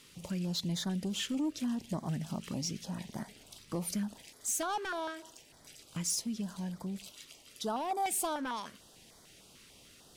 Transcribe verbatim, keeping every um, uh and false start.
پایش نشاند و شروع کرد با آنها بازی کردن. گفتم سامان. از توی حال گفت جان سامان.